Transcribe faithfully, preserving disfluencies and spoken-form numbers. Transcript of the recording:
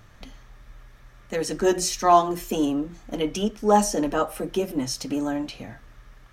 There's a good, strong theme and a deep lesson about forgiveness to be learned here.